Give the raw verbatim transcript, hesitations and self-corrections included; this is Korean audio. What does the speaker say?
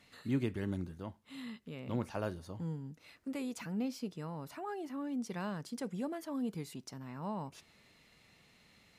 미국의 별명들도 예. 너무 달라져서. 음. 근데 이 장례식이요. 상황이 상황인지라 진짜 위험한 상황이 될 수 있잖아요.